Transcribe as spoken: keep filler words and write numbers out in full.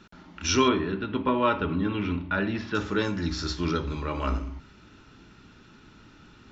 Джой, это туповато, мне нужен Алиса Френдлих со служебным романом.